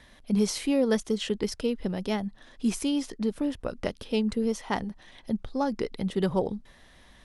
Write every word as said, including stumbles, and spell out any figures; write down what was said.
In his fear lest it should escape him again, he seized the first book that came to his hand and plugged it into the hole.